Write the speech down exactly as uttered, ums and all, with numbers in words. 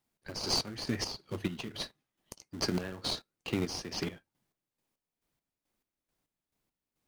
as the Sosis of Egypt, and to Naus, king of Scythia.